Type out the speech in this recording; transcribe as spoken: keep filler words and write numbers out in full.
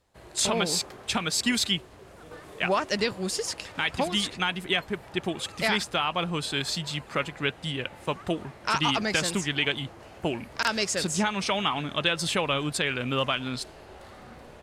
Thomas, oh. Thomas Skivski. Ja. What? Er det russisk? Nej, det er fordi, nej, de, ja, det er polsk. De ja. fleste, der arbejder hos uh, C G Projekt Red, de er fra Polen, ah, fordi ah, deres sense. studie ligger i Polen. Ah, makes sense. Så de har nogle sjove navne, og det er altid sjovt at udtale medarbejdernes